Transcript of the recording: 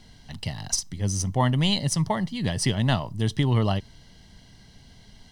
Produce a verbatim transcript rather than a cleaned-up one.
podcast because it's important to me. It's important to you guys too. I know there's people who are like,